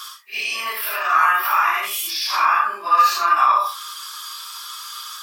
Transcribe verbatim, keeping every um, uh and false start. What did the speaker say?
In den Föderalen Vereinigten Staaten wollte man auch